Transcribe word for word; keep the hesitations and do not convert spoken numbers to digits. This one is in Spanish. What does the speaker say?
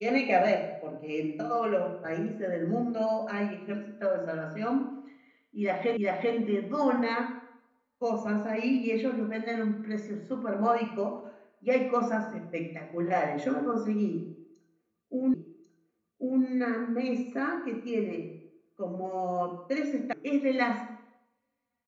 Tiene que haber, porque en todos los países del mundo hay ejércitos de salvación y la gente, y la gente dona cosas ahí y ellos los venden a un precio súper módico y hay cosas espectaculares. Yo me conseguí un, una mesa que tiene como tres estaciones, es de las